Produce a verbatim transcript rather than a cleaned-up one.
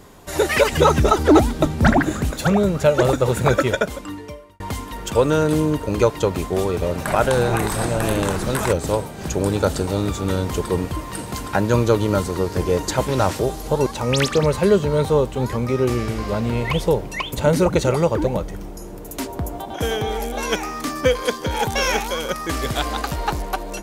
저는 잘 맞았다고 생각해요. 저는 공격적이고 이런 빠른 성향의 선수여서 종훈이 같은 선수는 조금 안정적이면서도 되게 차분하고 서로 장점을 살려주면서 좀 경기를 많이 해서 자연스럽게 잘 흘러갔던 것 같아요.